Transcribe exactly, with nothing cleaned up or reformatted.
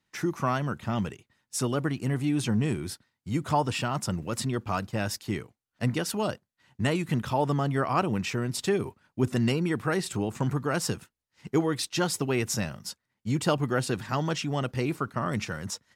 True crime or comedy, celebrity interviews or news, you call the shots on what's in your podcast queue. And guess what? Now you can call them on your auto insurance too with the Name Your Price tool from Progressive. It works just the way it sounds. You tell Progressive how much you want to pay for car insurance,